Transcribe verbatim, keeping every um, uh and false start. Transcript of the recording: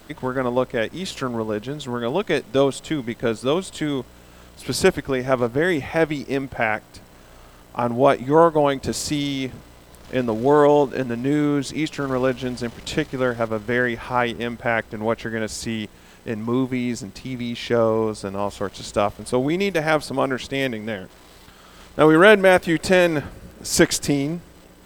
we're going to look at Eastern religions. We're going to look at those two because those two specifically have a very heavy impact on what you're going to see in the world, in the news. Eastern religions in particular have a very high impact in what you're going to see in movies and T V shows and all sorts of stuff. And so we need to have some understanding there. Now we read Matthew ten sixteen.